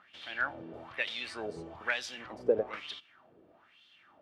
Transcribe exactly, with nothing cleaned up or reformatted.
printer that uses resin instead of ink to